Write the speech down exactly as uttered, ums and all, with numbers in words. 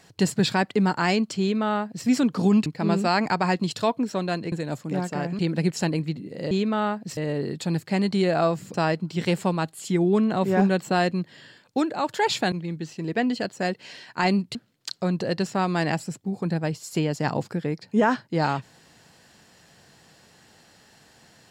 Das beschreibt immer ein Thema, ist wie so ein Grund, kann man mhm. sagen, aber halt nicht trocken, sondern irgendwie auf hundert ja, Seiten. Geil. Da gibt es dann irgendwie äh, Thema, äh, John F. Kennedy auf Seiten, die Reformation auf ja. hundert Seiten und auch Trash-Fan, wie ein bisschen lebendig erzählt. Ein Und äh, das war mein erstes Buch und da war ich sehr, sehr aufgeregt. Ja? Ja.